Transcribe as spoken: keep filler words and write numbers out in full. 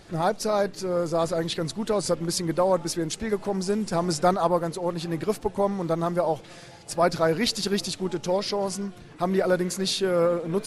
In der Halbzeit äh, sah es eigentlich ganz gut aus. Es hat ein bisschen gedauert, bis wir ins Spiel gekommen sind, haben es dann aber ganz ordentlich in den Griff bekommen und dann haben wir auch zwei, drei richtig, richtig gute Torchancen, haben die allerdings nicht äh, nutzen